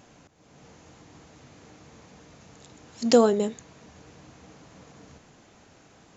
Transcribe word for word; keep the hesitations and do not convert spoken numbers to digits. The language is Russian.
в доме